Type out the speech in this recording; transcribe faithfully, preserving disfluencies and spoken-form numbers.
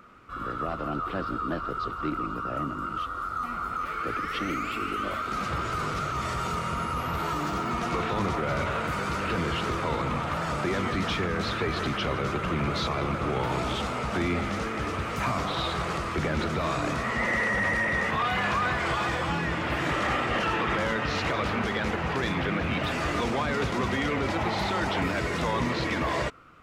They're rather unpleasant methods of dealing with our enemies. They can change you, you know. The phonograph finished the poem. The empty chairs faced each other between the silent walls. The house began to die. The bared skeleton began to cringe in the heat. The wires revealed as if a surgeon had torn the skin off.